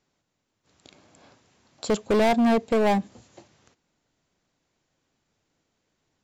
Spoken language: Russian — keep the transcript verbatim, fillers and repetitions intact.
циркулярная пила